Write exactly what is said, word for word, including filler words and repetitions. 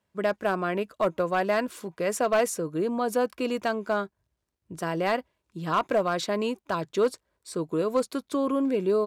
एवढ्या प्रामाणीक ऑटोवाल्यान फुकें सवाय सगळी मजत केली तांकां, जाल्यार ह्या प्रवाश्यांनी ताच्योच सगळ्यो वस्तू चोरून व्हेल्यो.